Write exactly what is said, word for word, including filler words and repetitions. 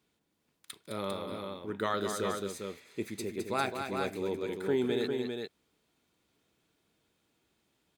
um, regardless, regardless of, of if you take it black, if you like a little bit of cream in it.